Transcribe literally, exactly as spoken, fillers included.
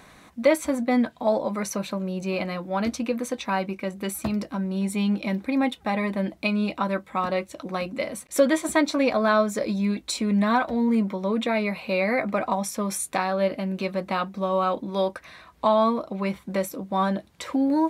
This has been all over social media and I wanted to give this a try because this seemed amazing and pretty much better than any other product like this. So this essentially allows you to not only blow dry your hair but also style it and give it that blowout look, all with this one tool.